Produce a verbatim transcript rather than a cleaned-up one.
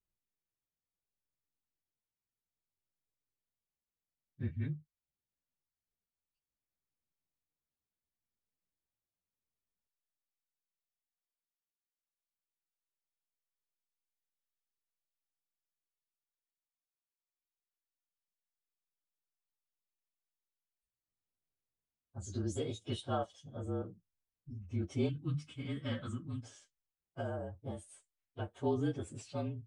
Mhm. Also du bist ja echt gestraft. Also Gluten und Käse, äh, also und äh, ja, Laktose, das ist schon